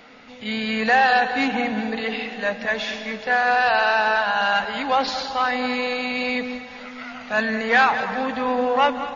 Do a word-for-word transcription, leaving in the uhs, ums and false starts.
إيلافهم رحلة الشتاء والصيف فليعبدوا رب